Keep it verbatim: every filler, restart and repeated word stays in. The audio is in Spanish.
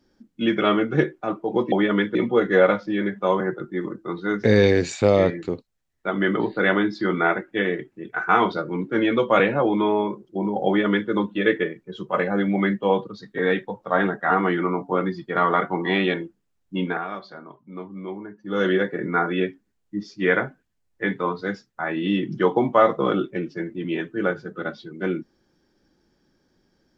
literalmente al poco tiempo, obviamente, tiempo de quedar así en estado vegetativo. Entonces, eh, Exacto. también me gustaría mencionar que, que, ajá, o sea, uno teniendo pareja, uno, uno obviamente no quiere que, que su pareja de un momento a otro se quede ahí postrada en la cama y uno no pueda ni siquiera hablar con ella ni, ni nada, o sea, no, no, no es un estilo de vida que nadie quisiera. Entonces, ahí yo comparto el, el sentimiento y la desesperación del